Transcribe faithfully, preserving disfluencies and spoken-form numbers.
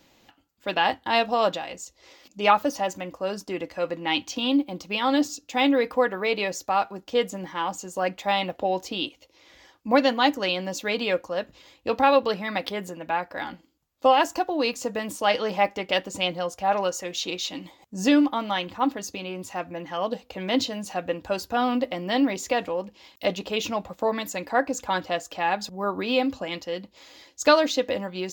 For that, I apologize. The office has been closed due to covid nineteen, and to be honest, trying to record a radio spot with kids in the house is like trying to pull teeth. More than likely, in this radio clip, you'll probably hear my kids in the background. The last couple weeks have been slightly hectic at the Sandhills Cattle Association. Zoom online conference meetings have been held, conventions have been postponed and then rescheduled, educational performance and carcass contest calves were re-implanted, scholarship interviews